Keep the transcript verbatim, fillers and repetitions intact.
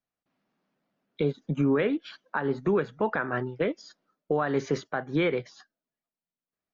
Es llueix a les dues bocamànigues o a les espatlleres.